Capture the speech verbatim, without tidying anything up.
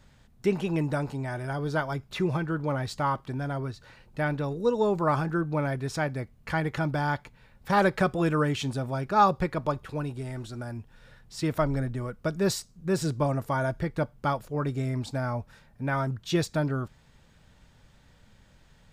dinking and dunking at it. I was at like two hundred when I stopped, and then I was down to a little over one hundred when I decided to kind of come back. I've had a couple iterations of like, oh, I'll pick up like twenty games and then see if I'm going to do it. But this this is bona fide. I picked up about forty games now, and now I'm just under